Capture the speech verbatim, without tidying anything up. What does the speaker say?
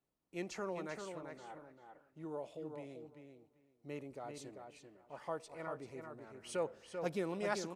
internal, internal and external, and external matter. matter. You are a whole, being, a whole being made in God's, made in God's image. image. Our hearts, Our and, our hearts and our behavior matter. So, so again, let me again, ask you